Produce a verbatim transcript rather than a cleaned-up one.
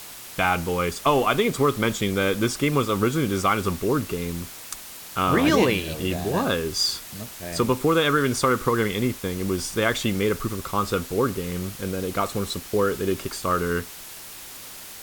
bad boys. Oh, I think it's worth mentioning that this game was originally designed as a board game. Um, really? It that. was. Okay. So before they ever even started programming anything, it was they actually made a proof of concept board game, and then it got so much support. They did Kickstarter.